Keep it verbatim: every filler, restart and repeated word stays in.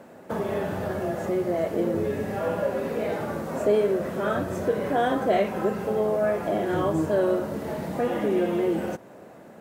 Say that in say in constant contact with the Lord, and also pray for your mate.